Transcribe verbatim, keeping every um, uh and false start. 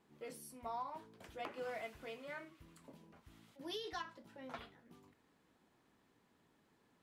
There's small, regular, and premium. We got the premium.